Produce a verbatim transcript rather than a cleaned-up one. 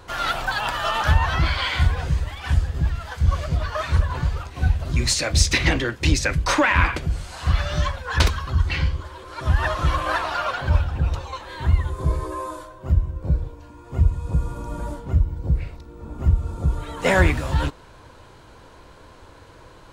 You substandard piece of crap! There you go.